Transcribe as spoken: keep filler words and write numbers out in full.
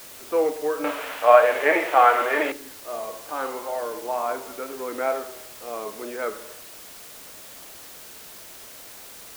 It's so important uh, in any time, in any uh, time of our lives. It doesn't really matter uh, when you have